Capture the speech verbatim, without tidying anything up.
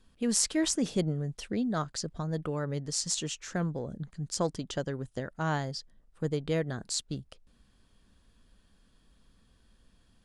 He was scarcely hidden when three knocks upon the door made the sisters tremble and consult each other with their eyes, for they dared not speak.